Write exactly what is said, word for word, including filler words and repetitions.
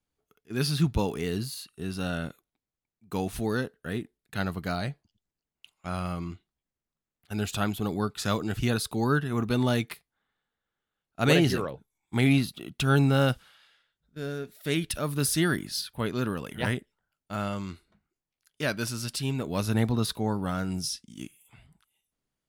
this is who Bo is, is a go for it, right? Kind of a guy. Um, and there's times when it works out, and if he had scored, it would have been like amazing. Maybe he's turned the the fate of the series, quite literally, yeah. right? Um, yeah, this is a team that wasn't able to score runs.